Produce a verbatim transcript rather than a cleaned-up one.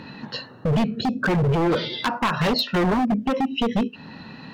Des pics de apparaissent le long du périphérique.